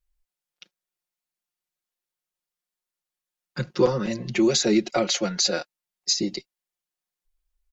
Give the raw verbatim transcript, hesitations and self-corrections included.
Actualment juga cedit al Swansea City.